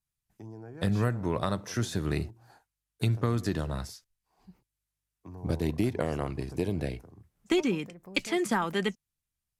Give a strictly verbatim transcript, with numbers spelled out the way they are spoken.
and Red Bull unobtrusively imposed it on us. But they did earn on this, didn't they? They did. It turns out that the